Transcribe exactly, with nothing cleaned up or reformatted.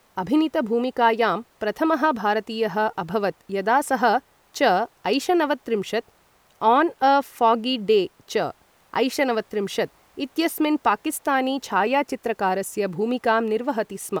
अभिनीतभूमिकायां प्रथमः भारतीयः अभवत् यदा सः च.ऐशनवत्रिंशत्, ऑन् अ फॉगी डे च.ऐशनवत्रिंशत् इत्यस्मिन् पाकिस्तानी छायाचित्रकारस्य भूमिकां निर्वहति स्म।